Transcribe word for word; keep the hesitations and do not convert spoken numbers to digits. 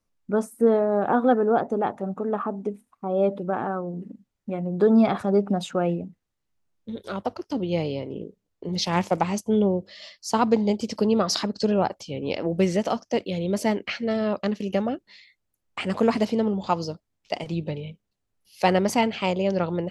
بس آه، اغلب الوقت لا، كان كل حد في حياته بقى و... يعني الدنيا اخدتنا شوية. اعتقد طبيعي يعني. مش عارفة، بحس انه صعب ان انت تكوني مع اصحابك طول الوقت يعني، وبالذات اكتر يعني مثلا احنا انا في الجامعة، احنا كل واحدة فينا من محافظة تقريبا يعني. فانا مثلا حاليا رغم ان